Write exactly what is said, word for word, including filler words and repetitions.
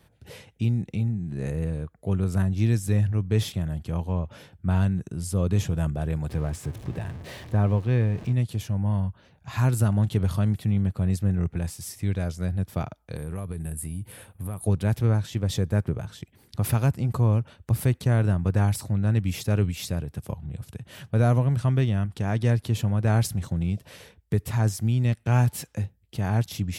این این قل و زنجیر ذهن رو بشکنن که آقا من زاده شدم برای متوسط بودن. در واقع اینه که شما هر زمان که بخوای میتونی مکانیزم نوروپلاستیسیتی رو در ذهنت را بندازی و قدرت ببخشی و شدت ببخشی و فقط این کار با فکر کردن، با درس خوندن بیشتر و بیشتر اتفاق میفته. و در واقع میخوام بگم که اگر که شما درس میخونید به تضمین قطع که هر چی